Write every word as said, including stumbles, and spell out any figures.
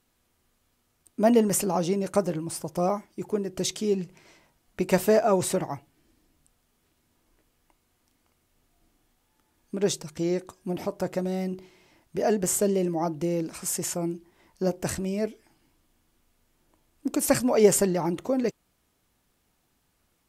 ما نلمس العجينة قدر المستطاع، يكون التشكيل بكفاءة وسرعة. مرج دقيق ونحطها كمان بقلب السلة المعدل خصيصا للتخمير. ممكن تستخدموا أي سلة عندكم.